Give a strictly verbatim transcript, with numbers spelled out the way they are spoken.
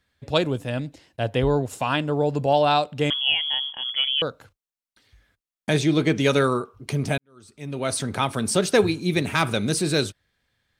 played with him that they were fine to roll the ball out game work. As you look at the other contenders in the Western Conference, such that we even have them, this is as